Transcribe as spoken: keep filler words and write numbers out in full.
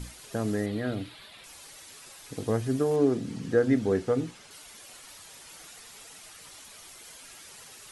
Também, ah, eu gosto do de de boi, sabe?